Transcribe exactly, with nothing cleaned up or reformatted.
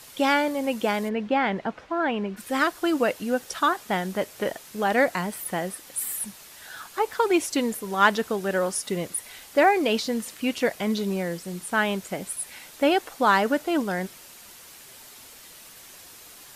again and again and again, applying exactly what you have taught them that the letter S says S. I call these students logical literal students. They're our nation's future engineers and scientists. They apply what they learn